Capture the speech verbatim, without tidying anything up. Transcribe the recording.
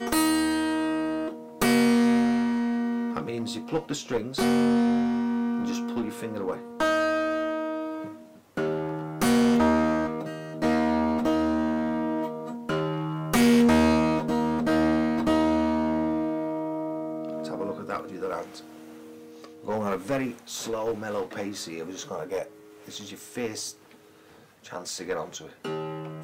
That means you pluck the strings and just pull your finger away. Let's have a look at that with the other hand. Going on a very slow, mellow pace here. We're just going to get, this is your first chance to get onto it.